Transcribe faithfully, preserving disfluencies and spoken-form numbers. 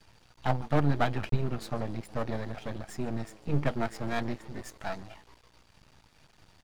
autor de varios libros sobre la historia de las relaciones internacionales de España.